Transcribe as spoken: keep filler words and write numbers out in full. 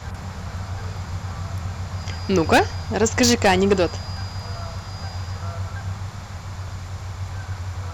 Ну-ка, расскажи-ка анекдот.